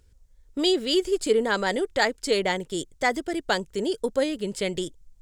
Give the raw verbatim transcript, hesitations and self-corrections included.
మీ వీధి చిరునామాను టైప్ చేయడానికి తదుపరి పంక్తిని ఉపయోగించండి.